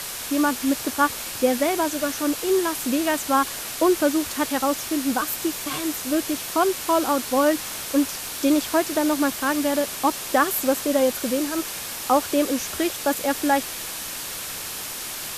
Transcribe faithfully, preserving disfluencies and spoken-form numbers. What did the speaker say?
jemanden mitgebracht, der selber sogar schon in Las Vegas war und versucht hat herauszufinden, was die Fans wirklich von Fallout wollen und den ich heute dann nochmal fragen werde, ob das, was wir da jetzt gesehen haben, auch dem entspricht, was er vielleicht